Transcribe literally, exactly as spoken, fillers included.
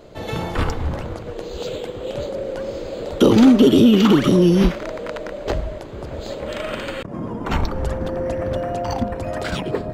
Dum-dee-dee-dee-dee.